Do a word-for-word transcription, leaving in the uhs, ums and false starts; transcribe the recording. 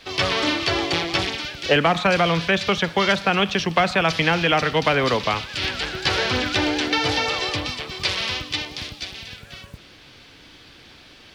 El Barça de baloncesto se juega esta noche su pase a la final de la Recopa de Europa.